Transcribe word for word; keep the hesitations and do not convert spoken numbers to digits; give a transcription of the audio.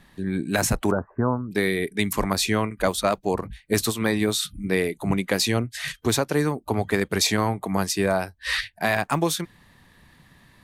la saturación de, de información causada por estos medios de comunicación, pues ha traído como que depresión, como ansiedad. Eh, ambos